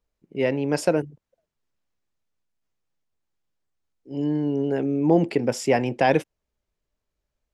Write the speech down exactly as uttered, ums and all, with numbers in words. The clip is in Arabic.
يعني مثلا. مم، ممكن، بس يعني انت عارف.